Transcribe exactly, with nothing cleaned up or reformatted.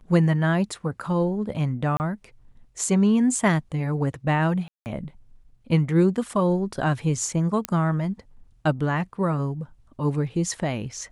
When the nights were cold and dark, Simeon sat there with bowed head, and drew the folds of his single garment, a black robe, over his face.